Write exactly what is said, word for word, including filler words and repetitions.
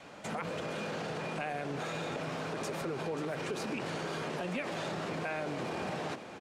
Um, it's a film called Electricity, and yeah, um,